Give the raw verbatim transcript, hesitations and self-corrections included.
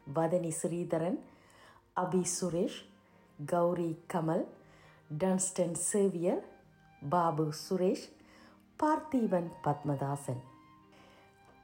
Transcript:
വദനി Sreedharan, Abi Suresh, Gauri Kamal, Dunstan Xavier, Babu Suresh, Parthivan പത്മദാസൻ.